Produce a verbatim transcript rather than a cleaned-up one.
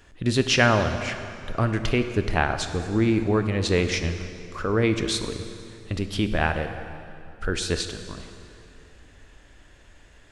It is a challenge to undertake the task of reorganization courageously and to keep at it persistently.